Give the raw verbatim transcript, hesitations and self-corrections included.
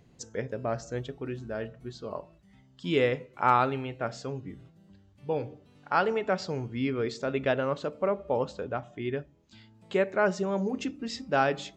desperta bastante a curiosidade do pessoal, que é a alimentação viva. Bom, a alimentação viva está ligada à nossa proposta da feira, que é trazer uma multiplicidade